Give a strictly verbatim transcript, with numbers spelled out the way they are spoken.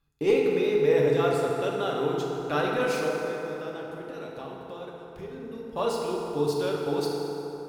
એક મે બે હજાર સત્તરના રોજ ટાઇગર શ્રોફે પોતાના ટ્વિટર એકાઉન્ટ પર ફિલ્મનું ફર્સ્ટ લુક પોસ્ટર પોસ્ટ